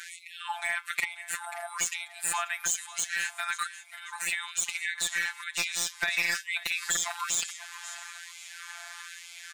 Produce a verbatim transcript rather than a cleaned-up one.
Young advocated for more stable funding source than the current motor fuels tax, which is a shrinking source.